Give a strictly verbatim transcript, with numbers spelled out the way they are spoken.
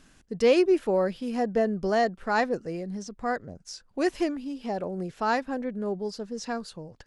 The day before he had been bled privately in his apartments. With him he had only five hundred nobles of his household.